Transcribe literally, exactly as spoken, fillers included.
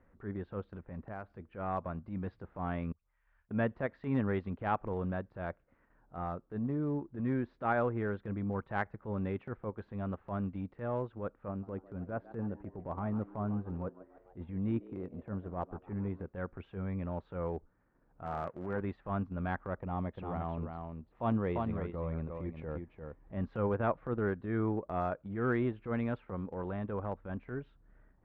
previous host did a fantastic job on demystifying the medtech scene and raising capital in medtech. Uh, the new the new style here is going to be more tactical in nature, focusing on the fund details, what funds like to invest in, the people behind the funds, and what is unique in terms of opportunities that they're pursuing, and also uh, where these funds and the macroeconomics around, around fundraising, fundraising are going, in, the going future. in the future. And so without further ado, uh, Yuri is joining us from Orlando Health Ventures.